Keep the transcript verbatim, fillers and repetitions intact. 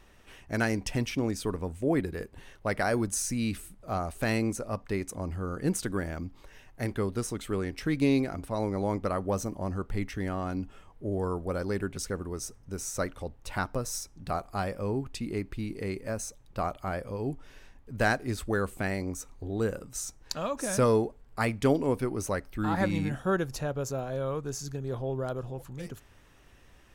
And I intentionally sort of avoided it. Like I would see uh, Fang's updates on her Instagram and go, this looks really intriguing. I'm following along, but I wasn't on her Patreon or what I later discovered was this site called tapas dot io, T A P A S dot I O. That is where Fangs lives. Oh, okay. So I don't know if it was like through I the... I haven't even heard of tapas dot io. This is going to be a whole rabbit hole for me to...